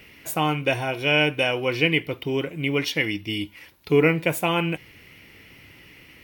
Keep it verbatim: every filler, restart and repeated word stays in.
کسان د هغه د وژنې په تور نیول شوي دي. تورن کسان